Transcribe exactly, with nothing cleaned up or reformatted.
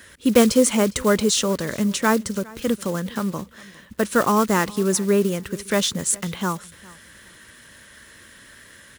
He bent his head toward his shoulder and tried to look pitiful and humble, but for all that he was radiant with freshness and health.